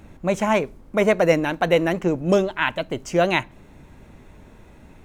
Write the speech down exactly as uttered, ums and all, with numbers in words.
ไม่ใช่ไม่ใช่ประเด็นนั้นประเด็นนั้นคือมึงอาจจะติดเชื้อไง